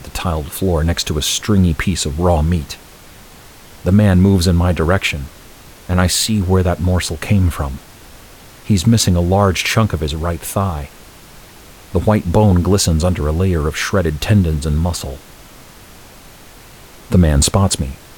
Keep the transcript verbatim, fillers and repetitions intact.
the tiled floor next to a stringy piece of raw meat. The man moves in my direction, and I see where that morsel came from. He's missing a large chunk of his right thigh. The white bone glistens under a layer of shredded tendons and muscle. The man spots me